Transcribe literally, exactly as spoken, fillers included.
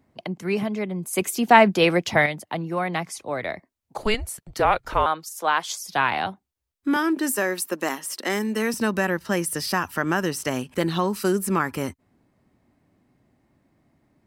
and three sixty-five day returns on your next order. Quince.com slash style. Mom deserves the best, and there's no better place to shop for Mother's Day than Whole Foods Market.